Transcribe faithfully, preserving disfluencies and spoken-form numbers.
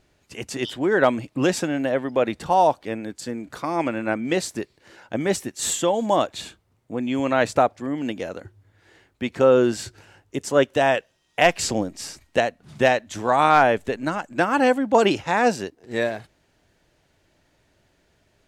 It's it's weird. I'm listening to everybody talk, and it's in common, and I missed it. I missed it so much when you and I stopped rooming together, because it's like that excellence, that that drive that not not everybody has it. Yeah.